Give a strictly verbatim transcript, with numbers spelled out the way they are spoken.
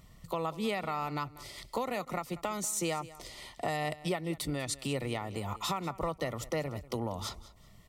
vieraana koreografi, tanssija ja nyt myös kirjailija Hanna Broterus, tervetuloa.